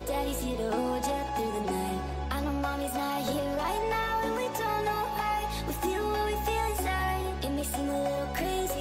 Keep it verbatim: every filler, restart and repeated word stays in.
Daddy's here to hold you through the night. I know mommy's not here right now, and we don't know why. We feel what we feel inside. It may seem a little crazy.